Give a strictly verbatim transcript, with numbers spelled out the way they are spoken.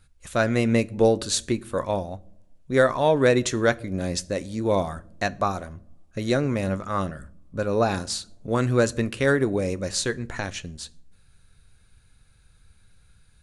if I may make bold to speak for all, we are all ready to recognize that you are, at bottom, a young man of honor, but alas, one who has been carried away by certain passions.